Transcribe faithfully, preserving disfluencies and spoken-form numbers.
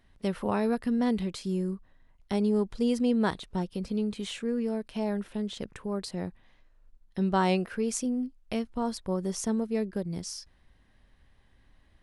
Therefore I recommend her to you, and you will please me much by continuing to shew your care and friendship towards her, and by increasing, if possible, the sum of your goodness.